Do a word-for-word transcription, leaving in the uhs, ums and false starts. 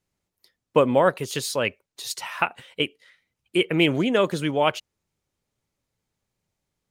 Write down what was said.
But Mark, it's just like, just how it, it I mean, we know because we watched